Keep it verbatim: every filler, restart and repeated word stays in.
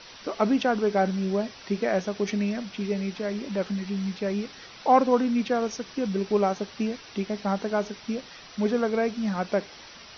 तो अभी चार्ट बेकार नहीं हुआ है, ठीक है, ऐसा कुछ नहीं है, चीज़ें नीचे आई है, डेफिनेटली नीचे आई है, और थोड़ी नीचे आ सकती है, बिल्कुल आ सकती है, ठीक है। कहाँ तक आ सकती है, मुझे लग रहा है कि यहाँ तक